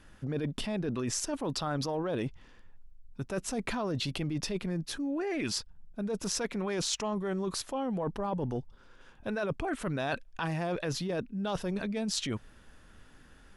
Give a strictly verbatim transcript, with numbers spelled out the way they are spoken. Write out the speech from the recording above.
admitted candidly several times already that that psychology can be taken in two ways, and that the second way is stronger and looks far more probable, and that apart from that, I have as yet nothing against you.